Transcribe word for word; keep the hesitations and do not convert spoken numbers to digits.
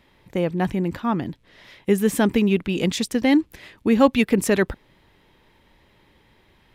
They have nothing in common. Is this something you'd be interested in? We hope you consider